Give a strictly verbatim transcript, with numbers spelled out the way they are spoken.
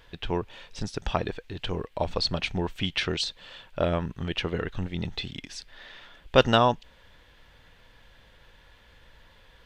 editor, since the PyDev editor offers much more features um, which are very convenient to use. But now